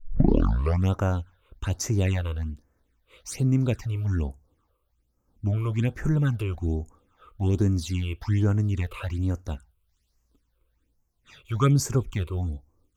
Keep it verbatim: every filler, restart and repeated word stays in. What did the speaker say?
레나가 바츠야야나는 샌님 같은 인물로 목록이나 표를 만들고 뭐든지 분류하는 일의 달인이었다. 유감스럽게도